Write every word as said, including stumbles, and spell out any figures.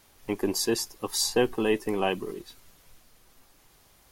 and consist of circulating libraries.